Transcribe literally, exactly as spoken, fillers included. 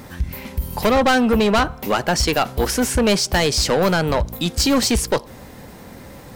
この番組は私がおすすめしたい湘南の一押しスポット